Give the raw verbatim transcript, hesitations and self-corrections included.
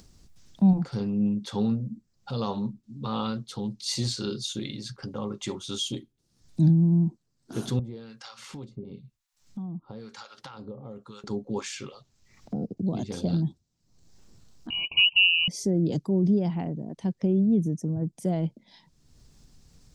嗯可能从他老妈从七十岁一直啃到了九十岁，嗯这中间他父亲嗯，还有他的大哥、二哥都过世了。我天呐，是也够厉害的，他可以一直这么在